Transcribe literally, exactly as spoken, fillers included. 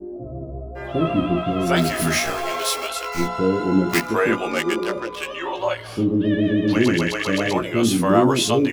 Thank you for sharing in this message. We pray it will make a difference in your life. Please, please, please join us for our Sunday